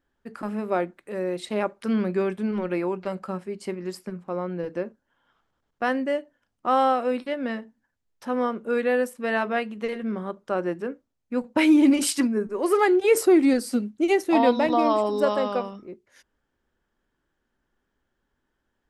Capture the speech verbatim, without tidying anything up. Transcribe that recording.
Bir kafe var. Ee, şey yaptın mı, gördün mü orayı? Oradan kahve içebilirsin falan dedi. Ben de aa öyle mi? Tamam, öğle arası beraber gidelim mi hatta dedim. Yok, ben yeni içtim dedi. O zaman niye söylüyorsun? Niye söylüyorsun? Ben Allah görmüştüm zaten Allah. kafeyi.